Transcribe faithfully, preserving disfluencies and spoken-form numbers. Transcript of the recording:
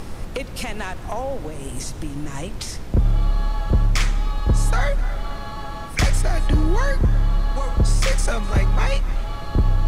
It cannot always be night. Sir, flex I do work. Work six of them like Mike.